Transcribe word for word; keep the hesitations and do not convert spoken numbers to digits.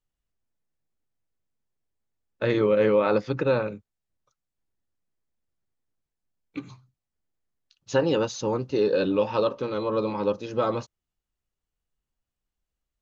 ايوه ايوه، على فكره. ثانيه بس، هو انت اللي هو حضرت من المره دي ما حضرتيش بقى مثلا؟